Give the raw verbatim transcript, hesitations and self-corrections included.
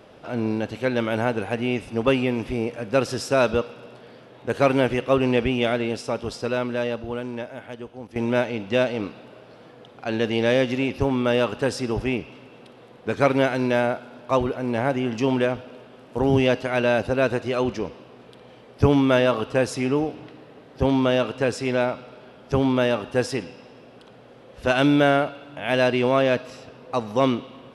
أن نتكلم عن هذا الحديث. نبين في الدرس السابق ذكرنا في قول النبي عليه الصلاة والسلام: لا يبولن أحدكم في الماء الدائم الذي لا يجري ثم يغتسل فيه. ذكرنا أن قول أن هذه الجملة رويت على ثلاثة أوجه: ثم يغتسل ثم يغتسل ثم يغتسل. فأما على رواية الضم